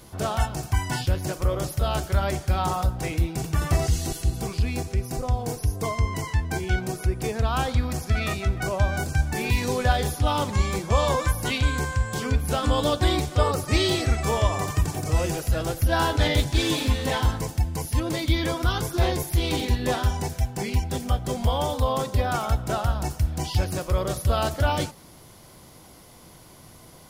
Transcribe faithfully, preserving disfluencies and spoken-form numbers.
Та щастя пророста край хати, дружитись просто, і музики грають дзвінко, і гуляють славні гості, чуться молодих, то згірко. Ой, весела ця неділя, всю неділю в нас весілля, квітнуть маку молодята, щастя пророста край.